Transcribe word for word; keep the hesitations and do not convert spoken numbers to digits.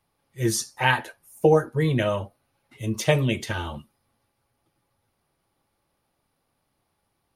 is at Fort Reno in Tenleytown.